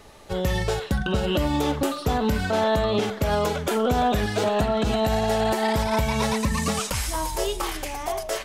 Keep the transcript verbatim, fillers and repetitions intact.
menunggu sampai kau pulang sayang.